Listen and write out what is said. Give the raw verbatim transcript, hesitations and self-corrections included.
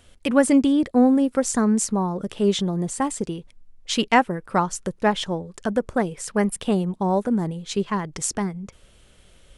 It was indeed only for some small occasional necessity she ever crossed the threshold of the place whence came all the money she had to spend.